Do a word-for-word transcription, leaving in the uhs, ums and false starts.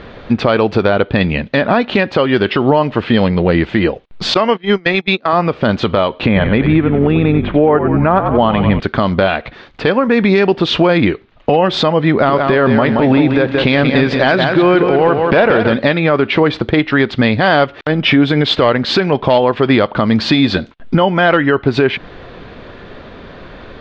entitled to that opinion, and I can't tell you that you're wrong for feeling the way you feel. Some of you may be on the fence about Cam, maybe even leaning toward not wanting him to come back. Taylor may be able to sway you. Or some of you out there might believe that Cam is as good or better than any other choice the Patriots may have in choosing a starting signal caller for the upcoming season. No matter your position,